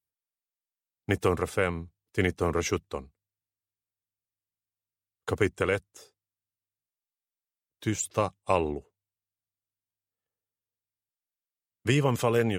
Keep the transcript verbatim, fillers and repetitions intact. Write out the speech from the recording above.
nittonhundrafem till nittonhundrasjutton. Kapitel ett. Tysta Allu. Viivan Falenius